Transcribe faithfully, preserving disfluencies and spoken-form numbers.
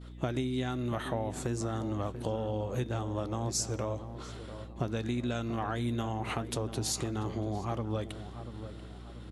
وليا وحافظا وقائدا وناصرا ودليلا وعينا حتى تسكنه أرضك